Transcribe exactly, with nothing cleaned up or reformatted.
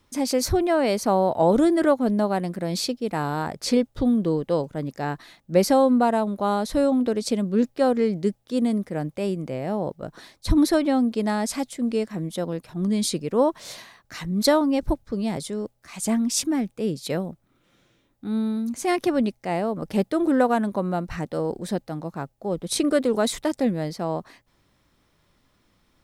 사실 소녀에서 어른으로 건너가는 그런 시기라 질풍노도, 그러니까 매서운 바람과 소용돌이 치는 물결을 느끼는 그런 때인데요. 청소년기나 사춘기의 감정을 겪는 시기로 감정의 폭풍이 아주 가장 심할 때이죠. 음, 생각해보니까요, 뭐 개똥 굴러가는 것만 봐도 웃었던 것 같고, 또 친구들과 수다 떨면서